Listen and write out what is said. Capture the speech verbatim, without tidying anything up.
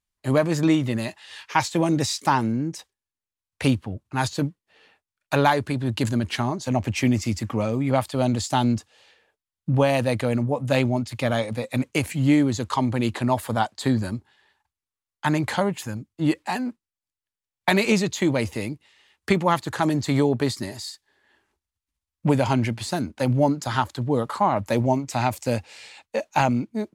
whoever's leading it has to understand people and has to allow people to give them a chance, an opportunity to grow. You have to understand where they're going and what they want to get out of it. And if you as a company can offer that to them and encourage them. You, and, and it is a two-way thing. People have to come into your business with one hundred percent. They want to have to work hard. They want to have to um,